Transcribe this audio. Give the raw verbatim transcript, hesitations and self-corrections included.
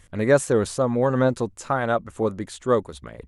and I guess there was some ornamental tying up before the big stroke was made.